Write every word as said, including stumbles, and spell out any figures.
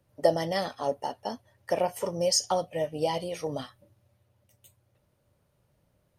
Demanà al Papa que reformés el breviari romà.